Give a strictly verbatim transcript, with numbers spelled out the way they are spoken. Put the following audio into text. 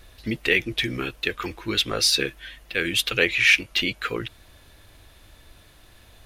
Miteigentümer der Konkursmasse der österreichischen Teekol